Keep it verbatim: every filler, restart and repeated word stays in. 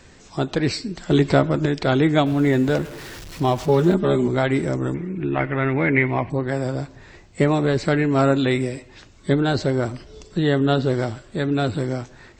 ત્રીસ ચાલીસ ચાલીસ ગામોની અંદર માફો છે, ગાડી આપણે લાકડાનું હોય ને એ માફો કહેતા હતા, એમાં બેસાડીને મહારાજ લઈ જાય. એમના સગા, પછી એમના સગા, એમના સગા,